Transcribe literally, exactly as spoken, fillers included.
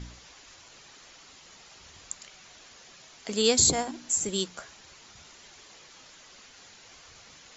Леша Свик.